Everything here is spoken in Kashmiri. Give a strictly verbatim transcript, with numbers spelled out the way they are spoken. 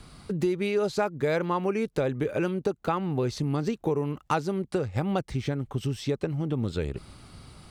دیوی ٲس اکھ غیر معموٗلی طالبہِ علم تہٕ کم وٲنٛسہِ منٛزٕے کوٚرُن عزم تہٕ ہٮ۪مت ہِشن خصوٗصیتن ہُنٛد مُظٲہرٕ۔